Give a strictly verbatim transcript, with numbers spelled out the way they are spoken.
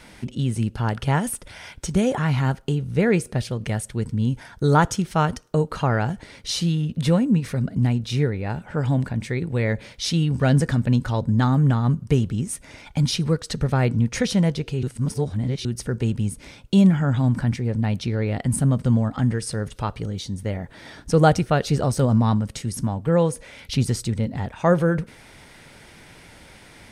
Easy podcast. Today I have a very special guest with me, Latifat Okara. She joined me from Nigeria, her home country, where she runs a company called Nom Nom Babies, and she works to provide nutrition education foods for babies in her home country of Nigeria and some of the more underserved populations there. So Latifat, she's also a mom of two small girls. She's a student at Harvard.